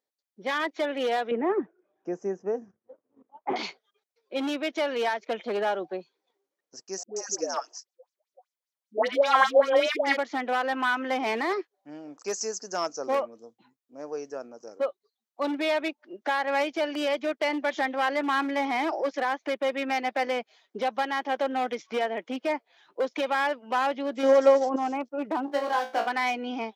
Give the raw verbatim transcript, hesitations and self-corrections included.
जांच चल रही है अभी ना। किस चीज पे? इन्हीं पे चल रही है आजकल, ठेकेदारों पे। किस चीज की जांच? अस्सी परसेंट वाले मामले हैं ना। हम्म किस चीज की जांच चल रही है? मतलब मैं वही जानना चाह रहा हूँ। तो उन पे अभी कार्रवाई चल रही है। जो टेन परसेंट वाले मामले हैं उस रास्ते पे भी मैंने पहले जब बना था तो नोटिस दिया था, ठीक है। उसके बाद बावजूद वो लोग उन्होंने कोई ढंग से रास्ता बनाया नहीं है।